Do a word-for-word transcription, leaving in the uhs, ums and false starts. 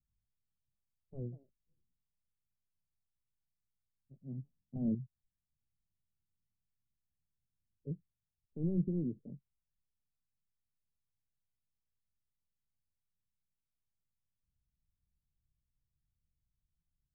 はい。うん。はい。え、そんなに広いですか？